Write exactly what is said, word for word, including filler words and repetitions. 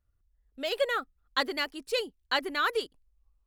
మేఘనా, అది నాకిచ్చేయ్. అది నాది!